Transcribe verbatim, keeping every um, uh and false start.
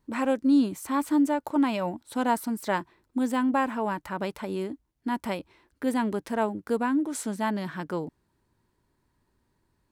भारतनि सा सानजा खनायाव सरासनस्रा मोजां बारहावा थाबाय थायो, नाथाय गोजां बोथोराव गोबां गुसु जानो हागौ।